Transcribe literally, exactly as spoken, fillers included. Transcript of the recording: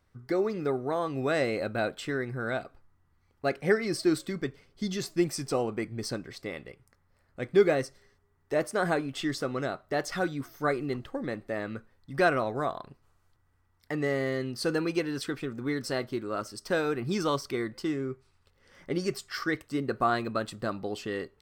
going the wrong way about cheering her up. Like, Harry is so stupid, he just thinks it's all a big misunderstanding. Like, no guys, that's not how you cheer someone up. That's how you frighten and torment them. You got it all wrong. And then, so then we get a description of the weird sad kid who lost his toad, and he's all scared too. And he gets tricked into buying a bunch of dumb bullshit.